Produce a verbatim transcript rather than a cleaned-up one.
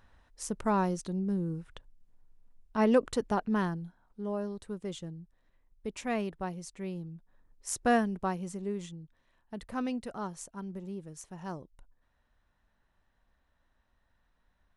surprised and moved. I looked at that man, loyal to a vision, betrayed by his dream, spurned by his illusion, and coming to us unbelievers for help.